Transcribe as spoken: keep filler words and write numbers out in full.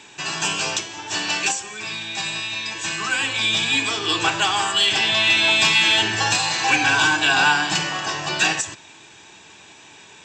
Sweet dream, my darling, when I die, that's